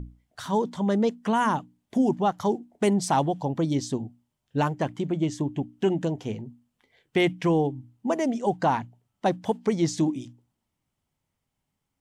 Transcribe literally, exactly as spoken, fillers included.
เขาทำไมไม่กล้าพูดว่าเขาเป็นสาวกของพระเยซูหลังจากที่พระเยซูถูกตรึงกางเขนเปโตรไม่ได้มีโอกาสไปพบพระเยซูอีก